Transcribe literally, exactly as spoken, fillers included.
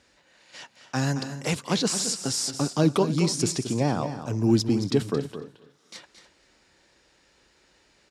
And if I just, I got used to sticking out and always being different.